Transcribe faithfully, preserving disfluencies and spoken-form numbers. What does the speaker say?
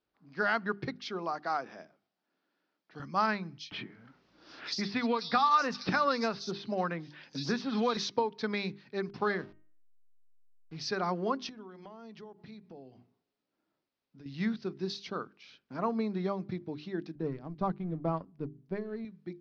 Grab your picture like I have to remind you. You see, what God is telling us this morning, and this is what He spoke to me in prayer. He said, I want you to remind your people, the youth of this church. I don't mean the young people here today. I'm talking about the very beginning.